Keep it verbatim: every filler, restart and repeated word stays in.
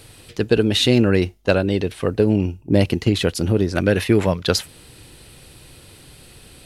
the bit of machinery that I needed for doing, making t-shirts and hoodies, and I made a few of them just